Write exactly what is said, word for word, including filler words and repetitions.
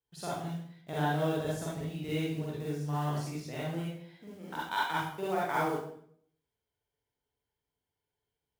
or something, and I know that that's something he did. He went to visit his mom and see his family. Mm-hmm. I, I feel like I would